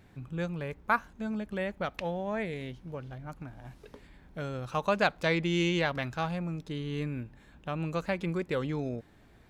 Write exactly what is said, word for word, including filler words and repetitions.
เรื่องเล็กปะเรื่องเล็กๆแบบโอ้ยบ่นอะไรนักหนาเออเขาก็จับใจดีอยากแบ่งข้าวให้มึงกินแล้วมึงก็แค่กินก๋วยเตี๋ยวอยู่